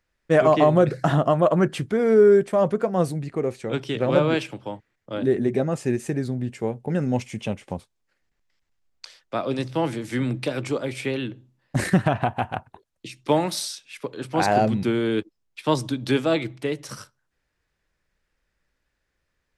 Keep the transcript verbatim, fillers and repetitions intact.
Mais en, Ok, en mode, en, mode, en mode, tu peux, tu vois, un peu comme un zombie Call of, tu vois. ok, Genre en ouais, mode, ouais, je comprends. Ouais. les, les gamins, c'est c'est les zombies, tu vois. Combien de manches tu tiens, tu penses? Bah, honnêtement, vu, vu mon cardio actuel, je pense, je, je pense qu'au Ah, bout de, je pense de deux vagues peut-être,